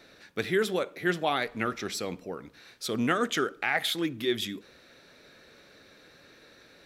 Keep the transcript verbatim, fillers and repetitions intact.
But here's what here's why nurture is so important. So nurture actually gives you